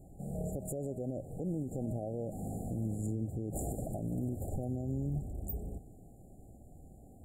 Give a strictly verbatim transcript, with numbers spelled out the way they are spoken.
Ich habe sehr, sehr gerne unten in die Kommentare. Wir sind jetzt angekommen.